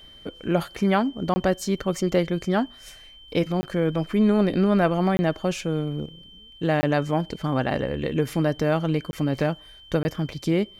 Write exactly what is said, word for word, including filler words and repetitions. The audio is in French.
leurs clients, d'empathie, de proximité avec le client. Et donc, euh, donc oui, nous on, est, nous, on a vraiment une approche, euh, la, la vente, enfin voilà, le, le fondateur, les cofondateurs doivent être impliqués.